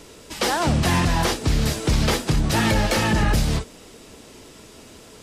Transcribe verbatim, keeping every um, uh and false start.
Go.